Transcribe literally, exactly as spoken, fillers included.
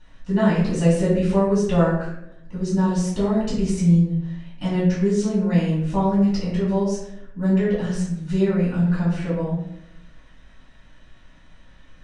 The night, as I said before, was dark. There was not a star to be seen, and a drizzling rain, falling at intervals, rendered us very uncomfortable.